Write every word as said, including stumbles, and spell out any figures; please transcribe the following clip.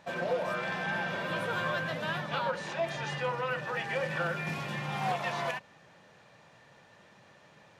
Four. Number six is still running pretty good, Kurt.